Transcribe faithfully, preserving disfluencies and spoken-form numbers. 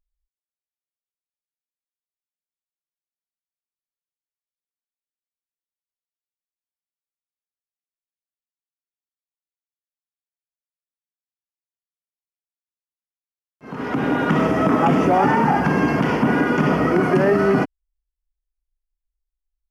Choque, o V N